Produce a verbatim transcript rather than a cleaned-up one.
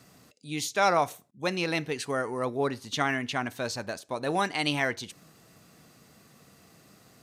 You start off, when the Olympics were, were awarded to China and China first had that spot, there weren't any heritage